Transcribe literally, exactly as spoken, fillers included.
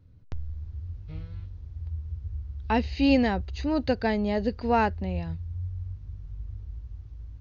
афина почему такая неадекватная